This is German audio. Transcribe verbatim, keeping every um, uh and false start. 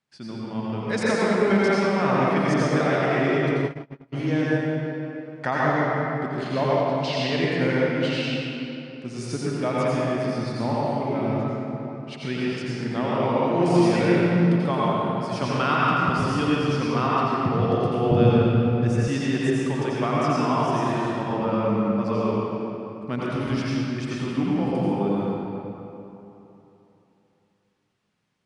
Se non machen. Es gab eine Personal, ich finde es gerade eigentlich wie gegen bekloppt und schwierig ist, dass es so viel Platz ist, dass es nachholen. Sprich, es ist genau passieren. Es ist am Markt passiert, es ist am Markt gebraucht worden. Es zieht jetzt Konsequenzen nach sich. Aber, also, ich meine, das ist, ist das so dumm geworden.